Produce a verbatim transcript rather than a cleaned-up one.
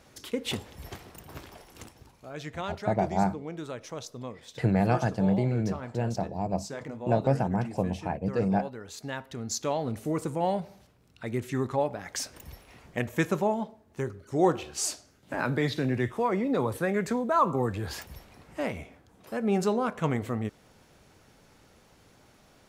kitchen. As your contractor, these are the windows I trust the most. ถึงแม้เราอาจจะไม่ได้มีเหมือนเพื่อนแต่ว่าแบบเราก็สามารถขนมาขายได้ตัวเองได้ They're a snap to install, and fourth of all, I get fewer callbacks. And fifth of all, they're gorgeous. Yeah, based on your decor, you know a thing or two about gorgeous. Hey, that means a lot coming from you.